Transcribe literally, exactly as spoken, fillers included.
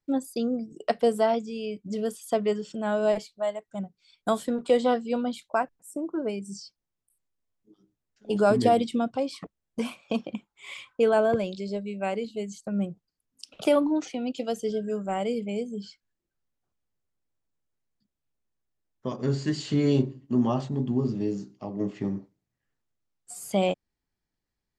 assim, apesar de, de você saber do final, eu acho que vale a pena. É um filme que eu já vi umas quatro, cinco vezes. Igual Diário de uma Paixão. E La La Land, eu já vi várias vezes também. Tem algum filme que você já viu várias vezes? Ó, eu assisti no máximo duas vezes algum filme. Sério?